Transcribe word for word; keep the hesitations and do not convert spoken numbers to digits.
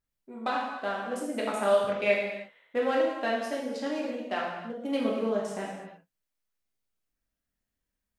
Basta, no sé si te ha pasado porque me molesta, no sé, ya me irrita, no tiene motivo de ser.